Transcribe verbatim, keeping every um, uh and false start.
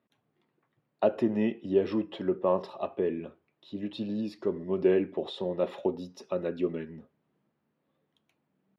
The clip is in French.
Athénée y ajoute le peintre Apelle, qui l'utilise comme modèle pour son Aphrodite Anadyomène.